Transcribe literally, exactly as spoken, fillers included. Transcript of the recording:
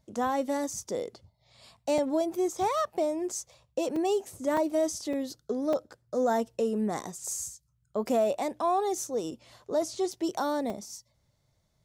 divested. And when this happens, it makes divestors look like a mess. Okay? And honestly, let's just be honest.